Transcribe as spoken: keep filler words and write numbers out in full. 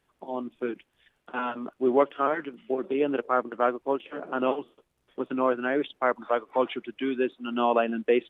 on food. Um, we worked hard in four B in the Department of Agriculture and also with the Northern Irish Department of Agriculture to do this on an all-island basis.